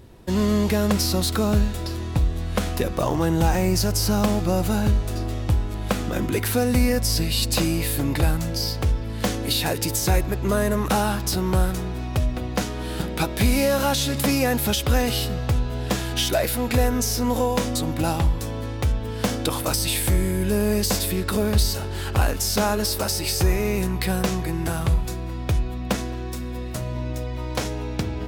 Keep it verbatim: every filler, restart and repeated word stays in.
Ganz aus Gold, der Baum ein leiser Zauberwald. Mein Blick verliert sich tief im Glanz. Ich halte die Zeit mit meinem Atem an. Papier raschelt wie ein Versprechen, Schleifen glänzen rot und blau. Doch was ich fühle, ist viel größer als alles, was ich sehen kann, genau.